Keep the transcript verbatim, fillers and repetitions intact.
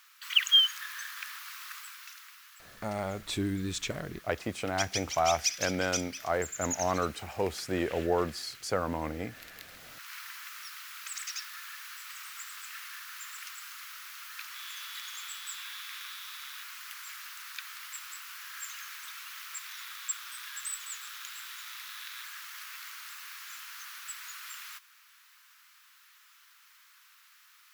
Uh, to this charity. I teach an acting class, and then I am honored to host the awards ceremony.